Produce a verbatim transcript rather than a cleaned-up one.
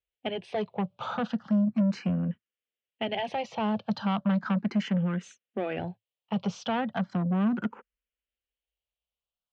and it's like we're perfectly in tune. And as I sat atop my competition horse, Royal, at the start of the World